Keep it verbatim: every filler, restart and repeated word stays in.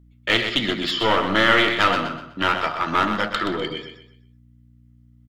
È il figlio di Suor Mary Helen, nata Amanda Krueger.